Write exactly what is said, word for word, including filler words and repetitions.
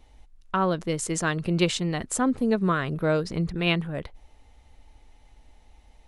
All of this is on condition that something of mine grows into manhood.